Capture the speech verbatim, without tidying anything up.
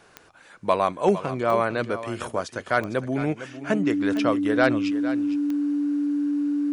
بەڵام ئەو هەنگاوانە بەپێی خواستەکان نەبوون و هەندێک لە چاودێرانیش